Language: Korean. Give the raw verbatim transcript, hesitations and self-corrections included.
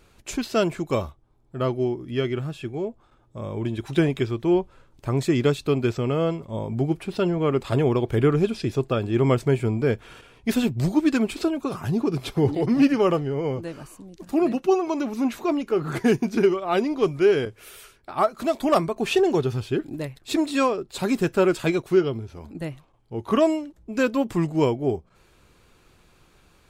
출산 휴가라고 이야기를 하시고 어, 우리 이제 국장님께서도 당시에 일하시던 데서는 어, 무급 출산 휴가를 다녀오라고 배려를 해줄 수 있었다 이제 이런 말씀해 주셨는데 이게 사실 무급이 되면 출산 휴가가 아니거든요. 네. 엄밀히 말하면. 네, 맞습니다. 돈을 네. 못 버는 건데 무슨 휴가입니까? 그게 이제 아닌 건데 아, 그냥 돈 안 받고 쉬는 거죠, 사실. 네. 심지어 자기 대타를 자기가 구해가면서. 네. 어, 그런데도 불구하고